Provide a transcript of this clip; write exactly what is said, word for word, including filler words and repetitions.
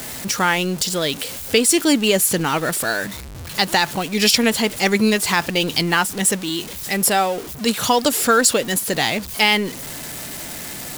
trying to, like, basically be a stenographer. At that point, you're just trying to type everything that's happening and not miss a beat. And so they called the first witness today, and